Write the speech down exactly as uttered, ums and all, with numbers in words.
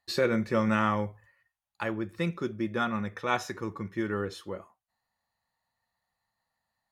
said until now, I would think could be done on a classical computer as well.